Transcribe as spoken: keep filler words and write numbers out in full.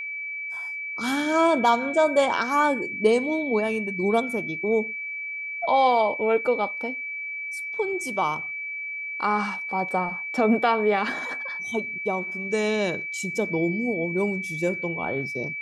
아, 남잔데, 아, 네모 모양인데 노란색이고, 어, 뭘 것 같아? 스폰지밥. 아, 맞아. 정답이야. 아, 야, 근데 진짜 너무 어려운 주제였던 거 알지?